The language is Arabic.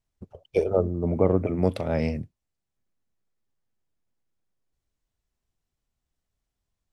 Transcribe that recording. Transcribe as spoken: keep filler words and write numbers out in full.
تقرا لمجرد المتعة يعني.